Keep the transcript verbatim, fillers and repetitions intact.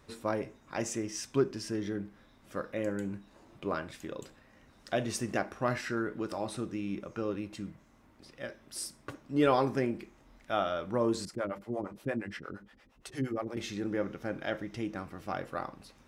fight. I say split decision for Erin Blanchfield. I just think that pressure with also the ability to, you know, I don't think uh, Rose is going to, for one, finish her. Two, I don't think she's going to be able to defend every takedown for five rounds.